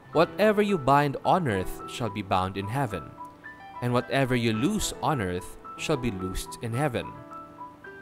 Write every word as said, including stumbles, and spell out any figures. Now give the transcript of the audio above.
Whatever you bind on earth shall be bound in heaven, and whatever you loose on earth shall be loosed in heaven.